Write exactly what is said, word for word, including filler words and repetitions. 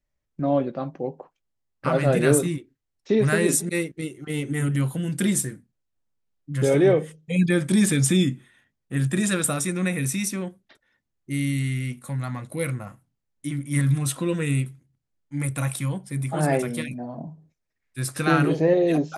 No, yo tampoco. Ah, Gracias a mentira, Dios. sí. Sí, Una usted vez sí. me, me, me, me dolió como un tríceps. Yo ¿Le estaba, dolió? el tríceps, sí. El tríceps estaba haciendo un ejercicio y con la mancuerna. Y, y el músculo me, me traqueó, sentí como si me Ay, traqueara. no. Entonces, Sí, claro, ese es.